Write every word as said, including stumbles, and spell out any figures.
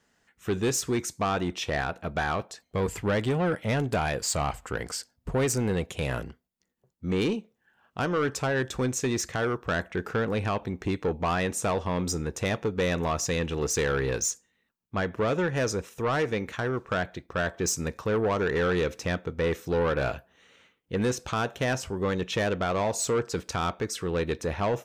For this week's body chat about both regular and diet soft drinks, poison in a can. Me? I'm a retired Twin Cities chiropractor currently helping people buy and sell homes in the Tampa Bay and Los Angeles areas. My brother has a thriving chiropractic practice in the Clearwater area of Tampa Bay, Florida. In this podcast, we're going to chat about all sorts of topics related to health,